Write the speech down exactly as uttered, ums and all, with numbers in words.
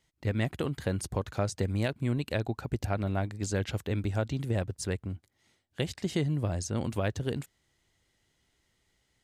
Der Märkte und Trends Podcast der MEAG Munich Ergo Kapitalanlagegesellschaft MbH dient Werbezwecken. Rechtliche Hinweise und weitere Informationen